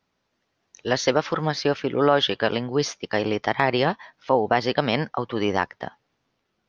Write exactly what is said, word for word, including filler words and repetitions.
La seva formació filològica, lingüística i literària fou bàsicament autodidacta.